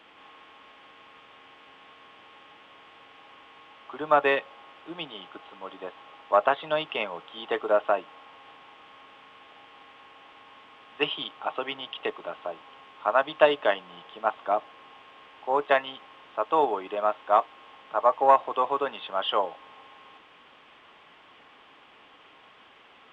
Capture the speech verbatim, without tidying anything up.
車で海に行くつもりです。私の意見を聞いてください。ぜひ遊びに来てください。花火大会に行きますか？紅茶に砂糖を入れますか？タバコはほどほどにしましょう。